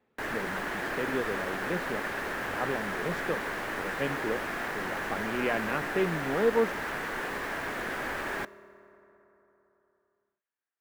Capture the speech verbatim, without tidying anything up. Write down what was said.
del magisterio de la Iglesia hablan de esto. Por ejemplo, en la familia nacen nuevos